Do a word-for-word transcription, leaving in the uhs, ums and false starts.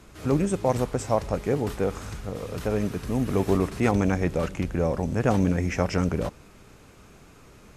Բլոգ-նյուզը պարզապես հարթակ է, որտեղ տեղ են գտնում բլոգ ոլորտի ամենահետաքրքիր գրառումները, ամենահիշարժան գրառումները։